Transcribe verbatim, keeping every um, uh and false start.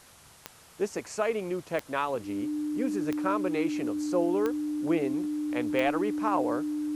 This exciting new technology uses a combination of solar, wind, and battery power